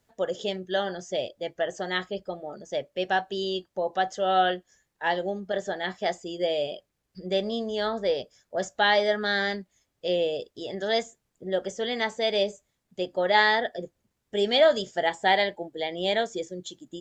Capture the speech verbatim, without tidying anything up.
por ejemplo, no sé, de personajes como, no sé, Peppa Pig, Paw Patrol, algún personaje así de, de niños, de, o Spider-Man, eh, y entonces lo que suelen hacer es decorar, eh, primero disfrazar al cumpleañero si es un chiquitito